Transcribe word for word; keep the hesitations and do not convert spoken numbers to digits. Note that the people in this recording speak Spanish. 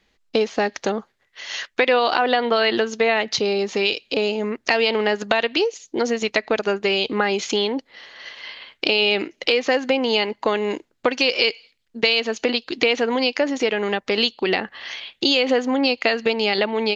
Exacto. Pero hablando de los V H S, em, habían unas Barbies, no sé si te acuerdas de My Scene. em, esas venían con, porque eh, de esas pelicu- de esas muñecas hicieron una película y esas muñecas venía la muñeca